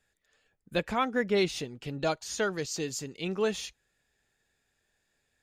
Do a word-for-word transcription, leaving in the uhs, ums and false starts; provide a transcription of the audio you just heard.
The congregation conducts services in English,